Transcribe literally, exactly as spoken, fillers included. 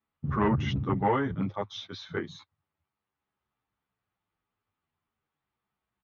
approached the boy and touched his face.